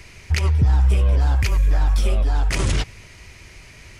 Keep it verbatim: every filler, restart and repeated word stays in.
Kick it up, kick it up, kick it up, kick it up.